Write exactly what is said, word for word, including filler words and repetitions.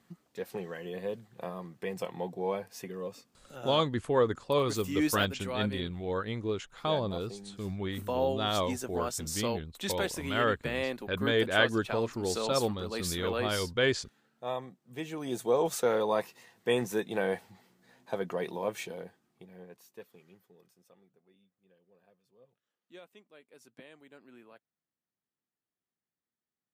Definitely Radiohead. Um, bands like Mogwai, Sigur Rós. Uh, Long before the close of the French the and Indian War, English colonists, yeah, whom we Bowls, will now, for convenience, call Americans, had made agricultural settlements in the release. Ohio Basin. Um, visually as well, so like bands that, you know, have a great live show, you know, it's definitely an influence and something that we, you know, want to have as well. Yeah, I think like as a band, we don't really like